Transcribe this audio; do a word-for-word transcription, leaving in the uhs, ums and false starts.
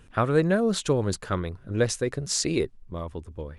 How do they know a storm is coming unless they can see it? Marveled the boy.